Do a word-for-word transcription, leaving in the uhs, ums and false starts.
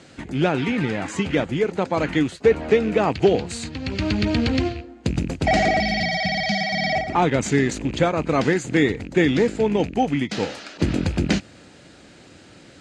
La línea sigue abierta para que usted tenga voz. Hágase escuchar a través de teléfono público